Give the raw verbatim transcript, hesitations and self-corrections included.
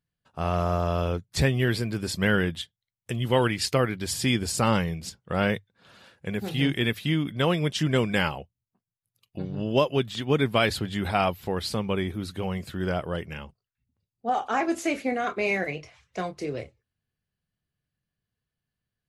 uh, ten years into this marriage, and you've already started to see the signs, right? And if mm-hmm. you, and if you, knowing what you know now, mm-hmm. what would you, what advice would you have for somebody who's going through that right now? Well, I would say if you're not married, don't do it.